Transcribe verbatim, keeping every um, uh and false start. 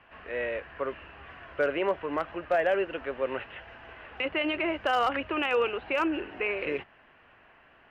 Eh, por, perdimos por más culpa del árbitro que por nuestra. Este año que has estado, ¿has visto una evolución de...? Sí.